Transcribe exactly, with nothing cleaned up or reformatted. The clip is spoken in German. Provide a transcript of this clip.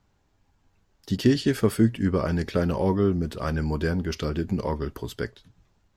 Die Kirche verfügt über eine kleine Orgel mit einem modern gestalteten Orgelprospekt.